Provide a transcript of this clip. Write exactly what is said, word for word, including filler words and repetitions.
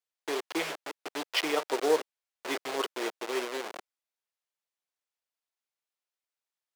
perché ci a favore di morte di